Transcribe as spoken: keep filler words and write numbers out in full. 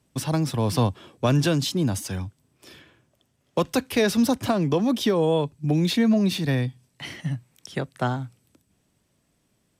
사랑스러워서 완전 신이 났어요. 어떡해, 솜사탕 너무 귀여워. 몽실몽실해. 귀엽다.